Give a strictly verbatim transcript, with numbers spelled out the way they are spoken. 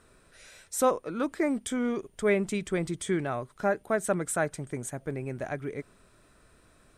So looking to twenty twenty-two now, quite some exciting things happening in the agri